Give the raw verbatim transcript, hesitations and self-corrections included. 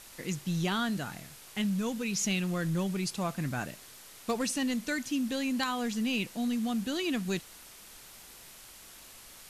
is beyond dire, and nobody's saying a word, nobody's talking about it. But we're sending thirteen billion dollars in aid, only one billion dollars of which